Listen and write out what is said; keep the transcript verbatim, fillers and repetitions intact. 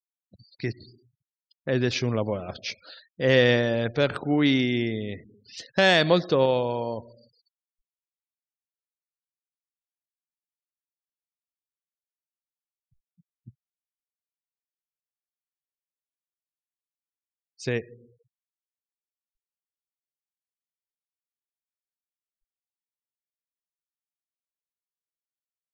che ed esce un lavoraccio. E per cui è molto... Sì.